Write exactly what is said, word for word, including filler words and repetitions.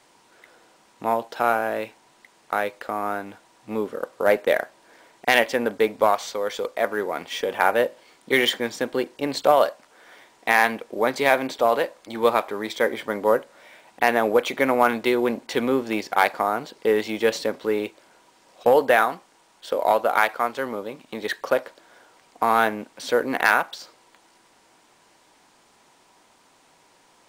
multi-icon mover right there. And it's in the Big Boss store, so everyone should have it. You're just going to simply install it. And once you have installed it, you will have to restart your Springboard. And then what you're going to want to do when to move these icons is you just simply hold down so all the icons are moving. You just click on certain apps.